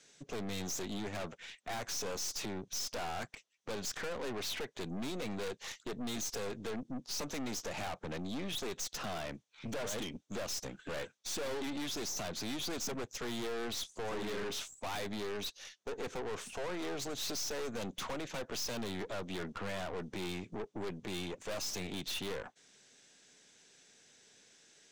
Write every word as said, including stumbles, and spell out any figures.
simply means that you have access to stock, but it's currently restricted, meaning that it needs to, there, something needs to happen, and usually it's time. Vesting. Right? Vesting, right. So usually it's time. So usually it's with three years, four years, five years. But if it were four years, let's just say, then twenty-five percent of your, of your grant would be would be vesting each year.